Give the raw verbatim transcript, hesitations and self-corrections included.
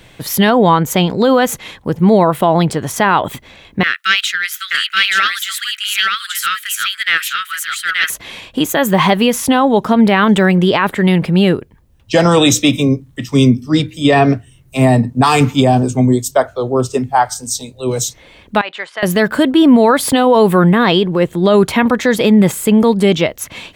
of snow on Saint Louis, with more falling to the south. Matt Beicher is the lead meteorologist with the Saint Louis office of the National Weather Service. He says the heaviest snow will come down during the afternoon commute. Generally speaking, between three p.m. and nine p.m. is when we expect the worst impacts in Saint Louis. Beicher says there could be more snow overnight with low temperatures in the single digits.